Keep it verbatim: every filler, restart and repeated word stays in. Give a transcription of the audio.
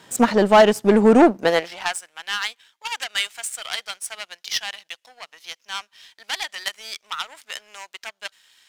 تسمح للفيروس بالهروب من الجهاز المناعي، وهذا ما يفسر أيضا سبب انتشاره بقوة بفيتنام، البلد الذي معروف بأنه بيطبق